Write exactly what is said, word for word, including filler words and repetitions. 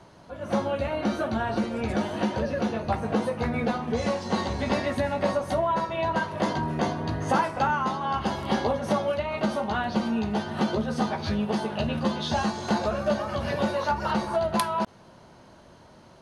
Hoje eu sou mulher e não sou mais menina. Hoje tudo eu faço, você quer me dar um beijo. Vive dizendo que eu sou sua mina. Sai pra lá. Hoje eu sou mulher e não sou mais menina. Hoje eu sou gatinho e você quer me conquistar. Agora eu tô no mundo e você já passou da hora.